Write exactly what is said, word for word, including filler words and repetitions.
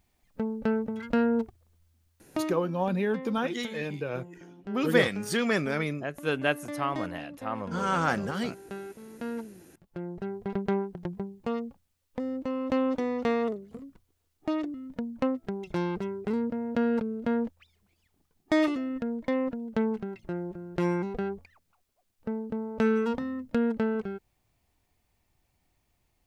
What's going on here tonight? And uh, move in, gonna... zoom in. I mean, that's the that's the Tomlin hat. Tomlin. Ah, nice.